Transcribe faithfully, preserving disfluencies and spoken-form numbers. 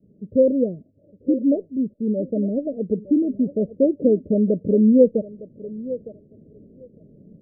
Victoria should not be seen as another opportunity for Stockholm, the Premier.